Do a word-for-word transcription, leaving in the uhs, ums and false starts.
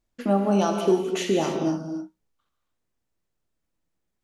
为什么要问羊皮我不吃羊呢？